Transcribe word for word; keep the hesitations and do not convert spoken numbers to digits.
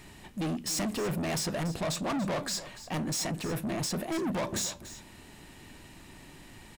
the center of mass of n plus one books and the center of mass of n books.